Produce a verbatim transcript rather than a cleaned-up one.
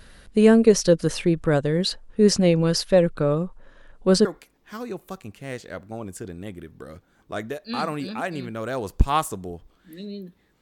The youngest of the three brothers, whose name was Ferko, was a... How your fucking Cash App going into the negative, bro? Like that, mm, I don't even, mm, I didn't mm. even know that was possible. Mm.